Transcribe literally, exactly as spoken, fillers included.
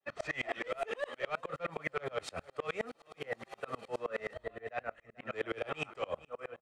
Sí, le va, le va a cortar un poquito la cabeza. ¿Todo bien? Bien, disfrutando un poco de, del verano argentino. Del veranito. No veo